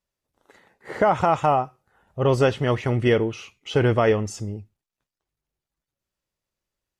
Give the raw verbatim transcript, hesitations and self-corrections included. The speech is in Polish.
Ha, ha, ha! Roześmiał się wierusz, przerywając mi.